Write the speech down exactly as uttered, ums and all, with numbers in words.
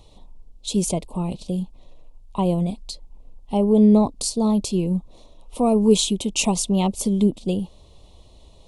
she said quietly. "I own it. I will not lie to you, for I wish you to trust me absolutely."